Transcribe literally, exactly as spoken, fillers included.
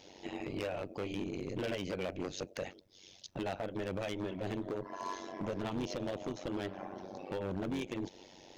या कोई लड़ाई झगड़ा भी हो सकता है। अल्लाह हर मेरे भाई मेरे बहन को बदनामी से महफूज फरमाए और नबी के